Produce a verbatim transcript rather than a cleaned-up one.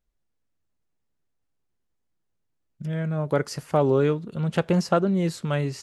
É, não, agora que você falou, eu, eu não tinha pensado nisso, mas